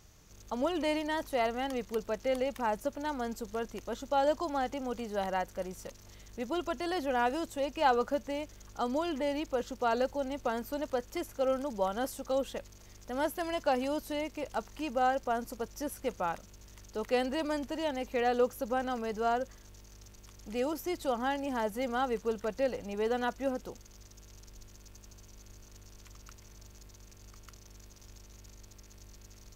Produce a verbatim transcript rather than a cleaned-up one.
અમૂલ ડેરીના ચેરમેન વિપુલ પટેલે ભાજપના મંચ ઉપરથી પશુપાલકો માટે મોટી જાહેરાત કરી છે। વિપુલ પટેલે જણાવ્યું છે કે આ વખતે અમૂલ ડેરી પશુપાલકોને પાંચસો ને પચીસ કરોડનું બોનસ ચૂકવશે। તેમજ તેમણે કહ્યું છે કે અબકી બાર પાંચસો પચીસ કે પાર। તો કેન્દ્રીય મંત્રી અને ખેડા લોકસભાના ઉમેદવાર દેવુસિંહ ચૌહાણની હાજરીમાં વિપુલ પટેલે નિવેદન આપ્યું હતું।